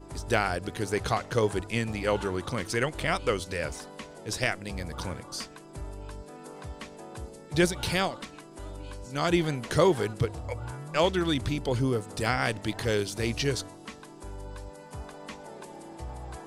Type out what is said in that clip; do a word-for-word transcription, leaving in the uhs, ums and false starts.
died because they caught COVID in the elderly clinics. They don't count those deaths as happening in the clinics. It doesn't count, not even COVID, but elderly people who have died because they just